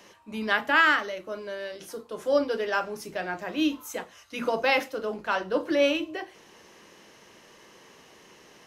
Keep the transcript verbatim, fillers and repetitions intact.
di Natale con il sottofondo della musica natalizia ricoperto da un caldo plaid.